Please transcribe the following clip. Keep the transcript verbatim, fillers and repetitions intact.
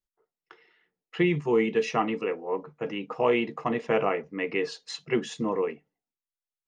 Prif fwyd y siani flewog ydy coed conifferaidd megis sbriws Norwy.